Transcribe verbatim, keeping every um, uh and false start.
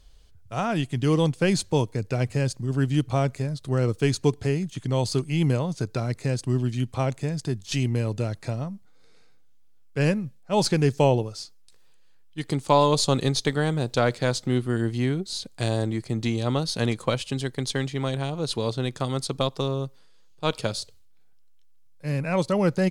Ah, you can do it on Facebook at Diecast Movie Review Podcast, where I have a Facebook page. You can also email us at diecast movie review podcast at gmail dot com. Ben, how else can they follow us? You can follow us on Instagram at Diecast Movie Reviews, and you can D M us any questions or concerns you might have, as well as any comments about the podcast. And Alice, I want to thank